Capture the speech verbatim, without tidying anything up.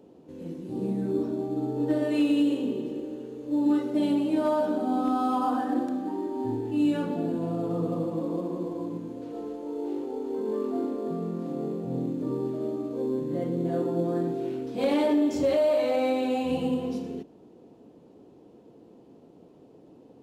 If you believe within your heart, you'll know that no one can take